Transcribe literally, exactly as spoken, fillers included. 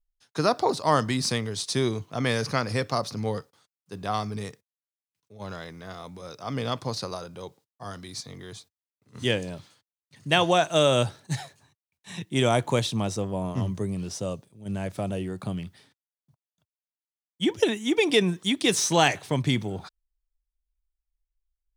Because I post R and B singers too. I mean, it's kind of hip hop's the more the dominant one right now. But I mean, I post a lot of dope R and B singers. Yeah, yeah. Now, what? Uh, you know, I questioned myself on, mm. on bringing this up when I found out you were coming. You've been you've been getting you get slack from people.